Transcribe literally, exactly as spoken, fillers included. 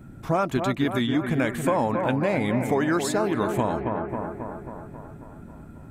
Prompted to give the Uconnect phone a name for your cellular phone.